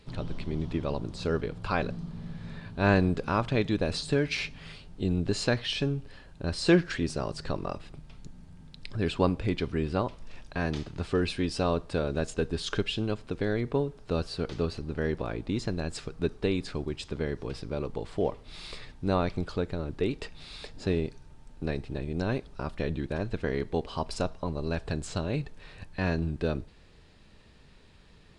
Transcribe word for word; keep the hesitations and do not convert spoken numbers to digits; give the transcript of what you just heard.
called the Community Development Survey of Thailand. And after I do that search, in this section, uh, search results come up. There's one page of result, and the first result, uh, that's the description of the variable. Those are, those are the variable I Ds, and that's for the dates for which the variable is available for. Now I can click on a date, say nineteen ninety-nine. After I do that, the variable pops up on the left hand side, and um,